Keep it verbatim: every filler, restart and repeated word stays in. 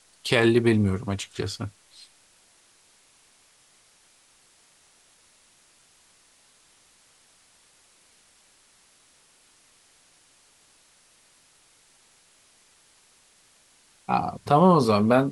Kelli bilmiyorum açıkçası. Aa, tamam o zaman ben